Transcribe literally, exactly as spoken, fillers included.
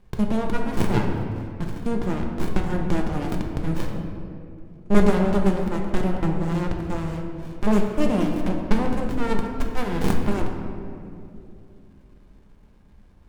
The neighborhood of Cuba is undeadly. Madame de Villefranche and wildfire, and a hideous and uncontrolled terror.